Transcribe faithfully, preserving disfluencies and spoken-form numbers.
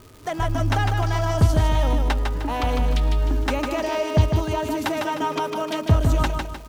De no contar con el deseo, ey. ¿Quién quiere ir a estudiar si se gana más con extorsión?